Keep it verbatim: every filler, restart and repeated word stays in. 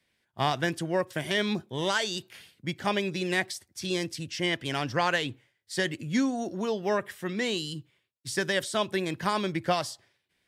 uh, than to work for him, like becoming the next T N T champion. Andrade said, "You will work for me." He said they have something in common because